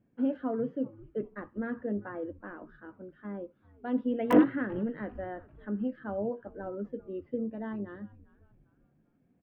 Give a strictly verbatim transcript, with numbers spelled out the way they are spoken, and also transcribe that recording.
ให้เขารู้สึกอึดอัดมากเกินไปหรือเปล่าคะคนไข้บางทีระยะห่างนี้มันอาจจะทำให้เขากับเรารู้สึกดีขึ้นก็ได้นะ